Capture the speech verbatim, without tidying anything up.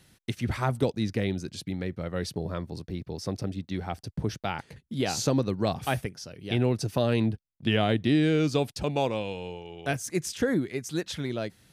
if you have got these games that just been made by very small handfuls of people, sometimes you do have to push back yeah. some of the rough. I think so, yeah. In order to find the ideas of tomorrow. That's it's true. It's literally like